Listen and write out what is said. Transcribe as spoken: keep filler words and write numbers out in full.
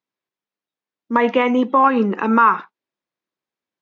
Mae gen i boen yma.